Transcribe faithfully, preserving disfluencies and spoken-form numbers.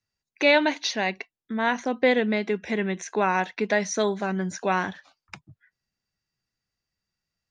Geometreg, math o byramid yw pyramid sgwâr gyda'i sylfaen yn sgwâr.